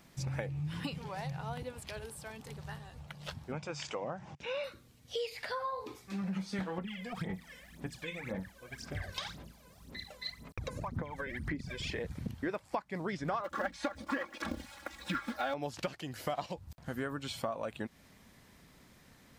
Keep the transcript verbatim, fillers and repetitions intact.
Wait. Wait, what? All I did was go to the store and take a bath. You went to the store? He's cold! Sarah, what are you doing? It's big in there. Look, it's there. Get the fuck over it, you piece of shit. You're the fucking reason. Autocorrect sucks dick! I almost ducking foul. Have you ever just felt like you're